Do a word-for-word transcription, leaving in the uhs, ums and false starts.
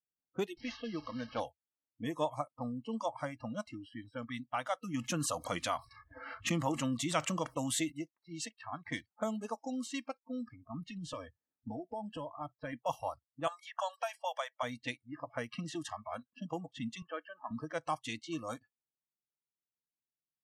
佢哋必須要咁樣做。美國係同中國係同一條船上邊，大家都要遵守規則。川普仲指責中國盜竊知識產權，向美國公司不公平咁徵稅，冇幫助壓制北韓，任意降低貨幣幣值以及係傾銷產品。川普目前正在進行佢嘅答謝之旅。